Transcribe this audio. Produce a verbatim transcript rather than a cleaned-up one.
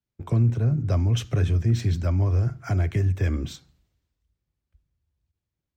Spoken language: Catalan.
en contra de molts prejudicis de moda en aquell temps.